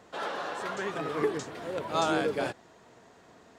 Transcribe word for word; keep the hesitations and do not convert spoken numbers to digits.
It's amazing. All right, guys.